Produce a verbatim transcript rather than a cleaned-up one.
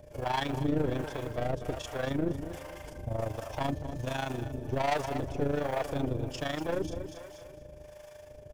line here into the basket strainers. Uh, the pump then draws the material up into the chambers.